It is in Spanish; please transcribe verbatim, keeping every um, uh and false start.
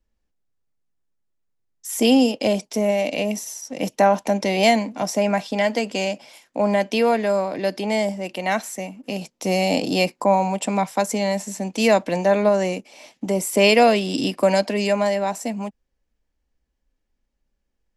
Sí, este es, está bastante bien. O sea, imagínate que un nativo lo, lo tiene desde que nace, este, y es como mucho más fácil en ese sentido, aprenderlo de, de cero y, y con otro idioma de base es mucho